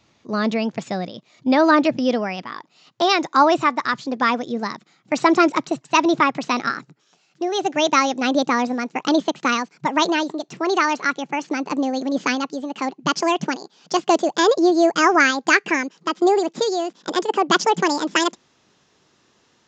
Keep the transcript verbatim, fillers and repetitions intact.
laundering facility. No laundry for you to worry about. And always have the option to buy what you love, for sometimes up to seventy-five percent off. Nuuly is a great value of ninety-eight dollars a month for any six styles, but right now you can get twenty dollars off your first month of Nuuly when you sign up using the code Bachelor twenty. Just go to N U U L Y dot com, that's Nuuly with two U's, and enter the code Bachelor twenty and sign up.